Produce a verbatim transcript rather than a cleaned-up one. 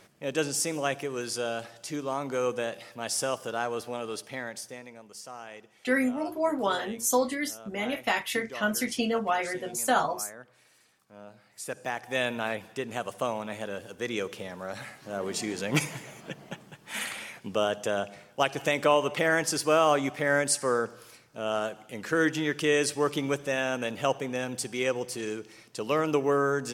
You know, it doesn't seem like it was uh, too long ago that myself, that I was one of those parents standing on the side. During uh, World War One, soldiers uh, manufactured concertina wire themselves. Wire. Uh, except back then, I didn't have a phone. I had a, a video camera that I was using. But uh, I'd like to thank all the parents as well, all you parents, for uh, encouraging your kids, working with them, and helping them to be able to, to learn the words.